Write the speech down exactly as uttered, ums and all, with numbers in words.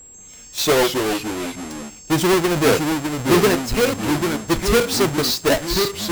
So, here's what we're going to do. We're going to take the tips of the sticks.